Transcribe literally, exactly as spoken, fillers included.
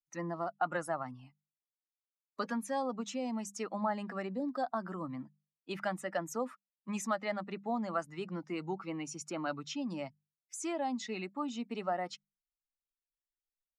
качественного образования. Потенциал обучаемости у маленького ребенка огромен, и в конце концов, несмотря на препоны, воздвигнутые буквенной системой обучения, все раньше или позже переворачивают